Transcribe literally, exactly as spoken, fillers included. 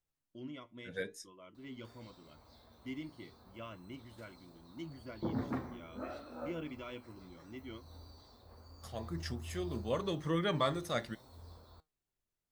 Onu yapmaya evet. çalışıyorlardı ve yapamadılar. Dedim ki ya ne güzel gündü, ne güzel yetiştik ya. Bir ara bir daha yapalım diyorum. Ne diyorsun? Kanka çok iyi olur. Bu arada o program ben de takip ediyorum.